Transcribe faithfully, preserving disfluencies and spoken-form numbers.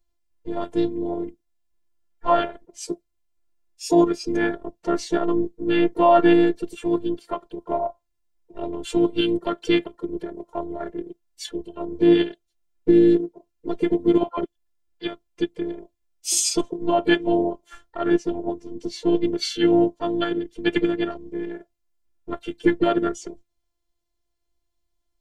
いや、でも、はい。そそうですね。私、あの、メーカーでちょっと商品企画とか、あの、商品化計画みたいなのを考える仕事なんで、で、まあ、結構グローバルでやってて、そう、まあでも、あれですよ、本当に商品の仕様を考える、決めていくだけなんで、まあ結局あれなんですよ。